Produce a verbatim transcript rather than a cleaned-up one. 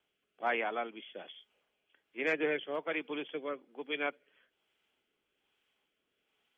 भाई हालाल विश्वास, जिन्हें जो है सहकारी पुलिस सुपर गोपीनाथ